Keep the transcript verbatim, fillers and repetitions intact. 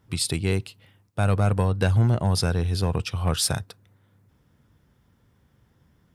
بیست و یک برابر با دهم آذر هزار و چهارصد.